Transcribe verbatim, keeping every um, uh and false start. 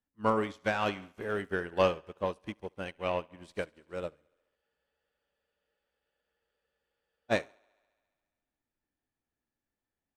Murray's value very, very low because people think, well, you just got to get rid of him. Hey,